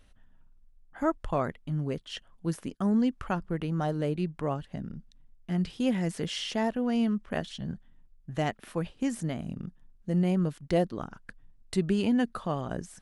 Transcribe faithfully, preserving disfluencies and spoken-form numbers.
her part in which was the only property my lady brought him, and he has a shadowy impression that for his name, the name of Dedlock, to be in a cause